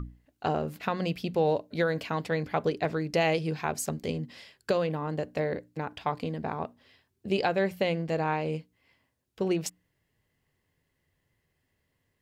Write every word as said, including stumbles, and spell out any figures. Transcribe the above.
of how many people you're encountering probably every day who have something going on that they're not talking about. The other thing that I believe